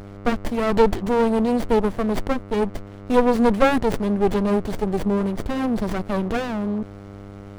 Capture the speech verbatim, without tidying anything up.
Backyarded, drawing a newspaper from his pocket. Here was an advertisement which I noticed in this morning's Times as I came down.